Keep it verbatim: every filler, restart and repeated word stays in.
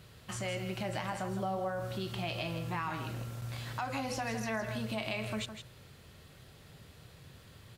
acid because it has a lower P K A value. Okay, so is there a P K A for